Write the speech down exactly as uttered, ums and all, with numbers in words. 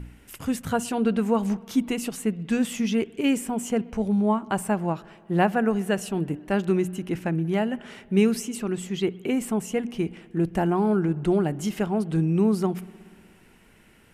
Frustration de devoir vous quitter sur ces deux sujets essentiels pour moi, à savoir la valorisation des tâches domestiques et familiales, mais aussi sur le sujet essentiel qui est le talent, le don, la différence de nos enfants.